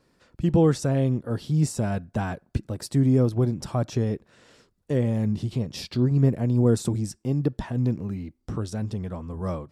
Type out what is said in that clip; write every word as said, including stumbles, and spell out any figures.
people were saying, or he said that like studios wouldn't touch it and he can't stream it anywhere. So he's independently presenting it on the road.